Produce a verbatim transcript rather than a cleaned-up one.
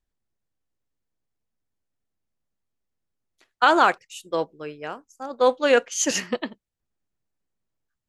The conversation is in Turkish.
Al artık şu Doblo'yu ya. Sana Doblo yakışır.